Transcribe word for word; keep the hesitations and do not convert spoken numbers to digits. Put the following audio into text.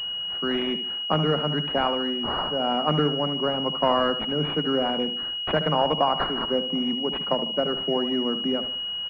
free, under one hundred calories, uh, under one gram of carbs, no sugar added, checking all the boxes that the, what you call the better for you or B F